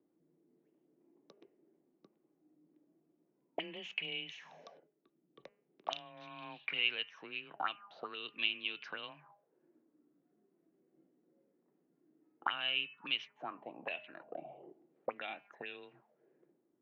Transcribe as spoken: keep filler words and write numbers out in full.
In this case, okay, let's see, absolute main neutral. I missed something, definitely. Forgot to